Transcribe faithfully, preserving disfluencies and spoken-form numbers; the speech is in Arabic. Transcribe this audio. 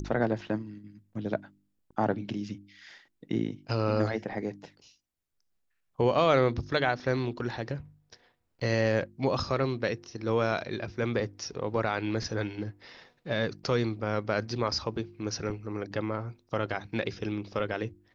تتفرج على افلام ولا لا؟ عربي انجليزي؟ ايه إيه آه نوعية الحاجات؟ هو اه انا بتفرج على افلام من كل حاجه. آه مؤخرا بقت اللي هو الافلام بقت عباره عن مثلا آه تايم ب- بقضيه مع اصحابي، مثلا لما نتجمع نتفرج على نلاقي فيلم نتفرج عليه.